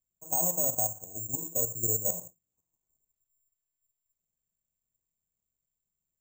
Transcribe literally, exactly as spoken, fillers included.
Tava com a Natasha, o Guto tava segurando ela.